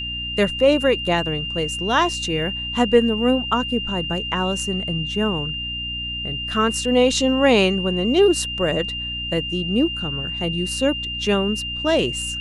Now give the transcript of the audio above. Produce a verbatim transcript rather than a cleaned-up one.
Their favorite gathering place last year had been the room occupied by Allison and Joan, and consternation reigned when the news spread that the newcomer had usurped Joan's place.